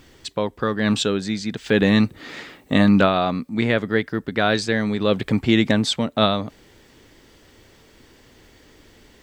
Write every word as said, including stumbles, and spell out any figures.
Spoke program, so it was easy to fit in. And um, we have a great group of guys there, and we love to compete against one. Uh,